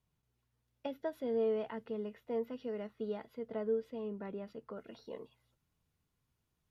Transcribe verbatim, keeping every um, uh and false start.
Esto se debe a que la extensa geografía se traduce en varias ecorregiones.